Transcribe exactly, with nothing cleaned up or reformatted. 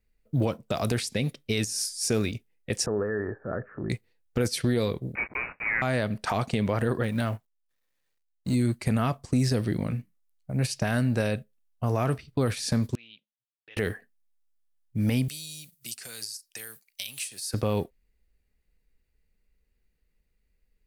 what the others think is silly. It's hilarious, actually, but it's real. I am talking about it right now. You cannot please everyone. Understand that a lot of people are simply bitter. Maybe because they're anxious about